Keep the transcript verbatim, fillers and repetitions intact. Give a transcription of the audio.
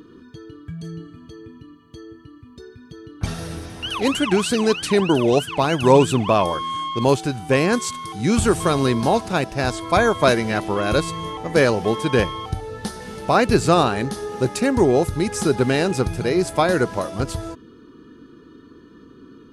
Introducing the Timberwolf by Rosenbauer, the most advanced, user-friendly multitask firefighting apparatus available today. By design, the Timberwolf meets the demands of today's fire departments